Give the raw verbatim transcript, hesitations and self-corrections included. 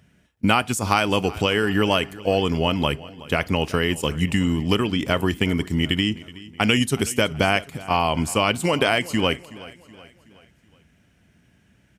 not just a high level player. You're like all in one, like jack in all trades. Like you do literally everything in the community. I know you took a step back. Um, so I just wanted to ask you, like,